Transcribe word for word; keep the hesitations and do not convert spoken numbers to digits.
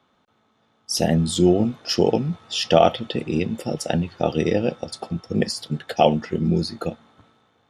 Sein Sohn John startete ebenfalls eine Karriere als Komponist und Country-Musiker.